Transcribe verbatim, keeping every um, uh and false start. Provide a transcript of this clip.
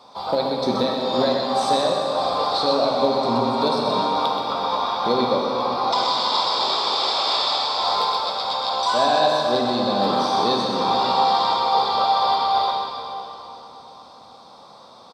Pointing to that red cell, so I'm going to move this one. Here we go. That's really nice, isn't it?